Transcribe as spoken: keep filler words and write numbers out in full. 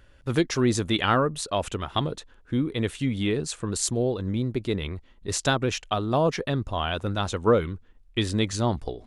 The victories of the Arabs after Muhammad, who in a few years from a small and mean beginning established a larger empire than that of Rome, is an example.